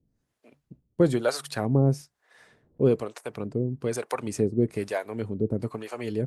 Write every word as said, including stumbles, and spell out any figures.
Pues yo las escuchaba más, o de pronto, de pronto puede ser por mi sesgo de que ya no me junto tanto con mi familia,